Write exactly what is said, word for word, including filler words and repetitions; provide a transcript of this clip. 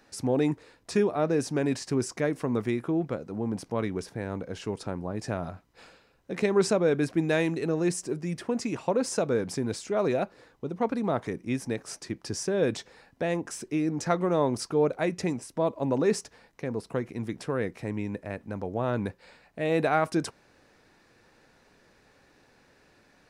This morning, two others managed to escape from the vehicle, but the woman's body was found a short time later. A Canberra suburb has been named in a list of the twenty hottest suburbs in Australia, where the property market is next tipped to surge. Banks in Tuggeranong scored eighteenth spot on the list. Campbell's Creek in Victoria came in at number one. And after